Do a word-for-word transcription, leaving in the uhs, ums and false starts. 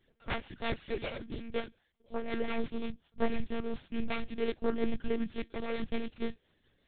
karşı karşıya geldiğinde Valorant'ın Valorant arasından giderek Valorant'ı kırabilecek kadar yetenekli